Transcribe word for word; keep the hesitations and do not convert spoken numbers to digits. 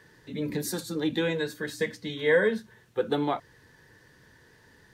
We've been consistently doing this for sixty years, but the